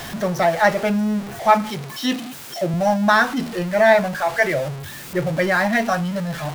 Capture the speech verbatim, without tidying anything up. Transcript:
สงสัยอาจจะเป็นความผิดที่ผมมองมาร์คผิดเองก็ได้มั้งครับก็เดี๋ยวเดี๋ยวผมไปย้ายให้ตอนนี้เลยนะครับ